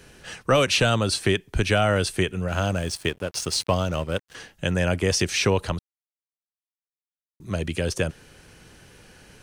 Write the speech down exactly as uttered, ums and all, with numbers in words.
Rohit Sharma's fit, Pujara's fit and Rahane's fit. That's the spine of it. And then I guess if Shaw comes, maybe goes down.